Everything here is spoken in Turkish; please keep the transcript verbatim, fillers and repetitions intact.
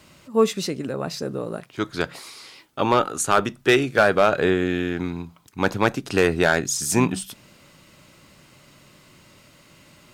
hoş bir şekilde başladı olay. Çok güzel. Ama Sabit Bey galiba e, matematikle, yani sizin üst